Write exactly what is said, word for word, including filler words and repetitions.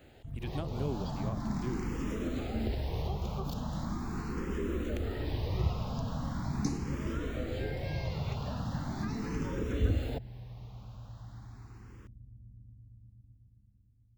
He did not know what he ought to do.